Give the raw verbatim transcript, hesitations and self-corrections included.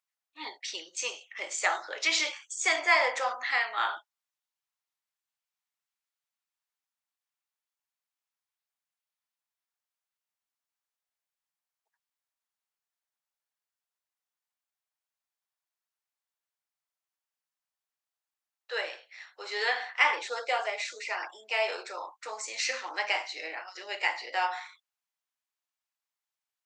嗯，平静，很祥和，这是现在的状态吗？对，我觉得按理说吊在树上应该有一种重心失衡的感觉，然后就会感觉到